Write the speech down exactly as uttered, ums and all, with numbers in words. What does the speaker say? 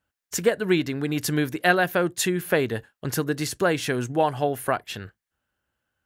To get the reading, we need to move the L F O two fader until the display shows one whole fraction.